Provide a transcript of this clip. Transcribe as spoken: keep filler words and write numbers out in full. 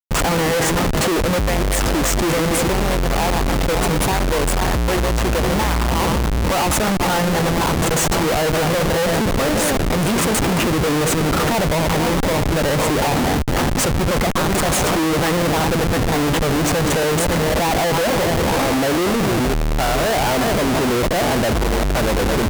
owners to immigrants to students, families of all kids and families are able to get now. We're also empowering them with access to our available courses, and VISA's contributing this incredible financial literacy element, so people get access to learning about the different financial resources that are available. Uh, my name is Deep. Uh, I'm from Jamaica, and I'm